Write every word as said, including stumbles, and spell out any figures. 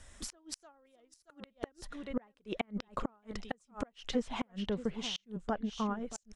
So sorry I scooted them, scooted Raggedy Andy cried as he brushed his hand over his shoe-button eyes.